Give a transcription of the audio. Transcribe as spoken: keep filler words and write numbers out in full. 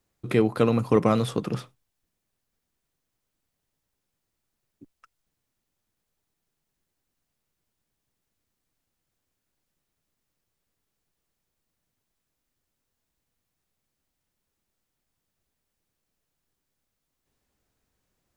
que busca lo mejor para nosotros.